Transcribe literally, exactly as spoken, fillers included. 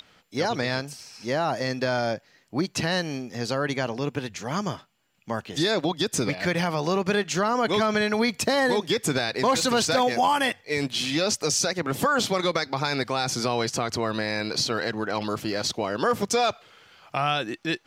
Yeah, man. Minutes. Yeah, and uh, week ten has already got a little bit of drama, Marcus. Yeah, we'll get to that. We could have a little bit of drama we'll, coming in week ten. We'll get to that. In Most of us second. don't want it. In just a second. But first, I want to go back behind the glass as always, talk to our man, Sir Edward L. Murphy, Esquire. Murph, what's up? Uh, it,